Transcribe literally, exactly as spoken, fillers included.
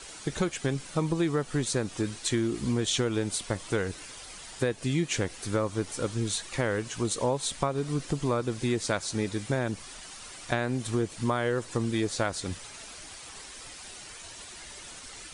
The coachman humbly represented to Monsieur l'Inspecteur that the Utrecht velvet of his carriage was all spotted with the blood of the assassinated man, and with mire from the assassin.